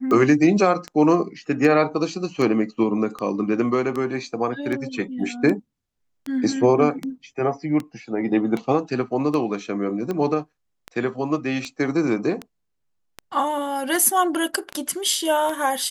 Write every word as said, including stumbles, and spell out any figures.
Hı. Öyle deyince artık onu işte diğer arkadaşa da söylemek zorunda kaldım. Dedim böyle böyle işte bana kredi Kıyamam ya. çekmişti. Hı E hı hı sonra hı. işte nasıl yurt dışına gidebilir falan, telefonda da ulaşamıyorum dedim. O da telefonunu değiştirdi dedi. Aa, resmen bırakıp gitmiş ya her